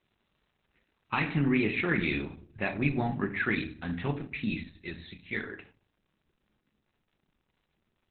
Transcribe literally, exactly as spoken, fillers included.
I can reassure you that we won't retreat until the peace is secured.